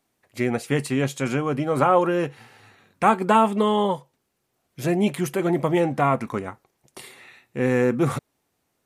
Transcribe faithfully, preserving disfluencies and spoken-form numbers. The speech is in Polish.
gdzie na świecie jeszcze żyły dinozaury tak dawno, że nikt już tego nie pamięta, tylko ja. Była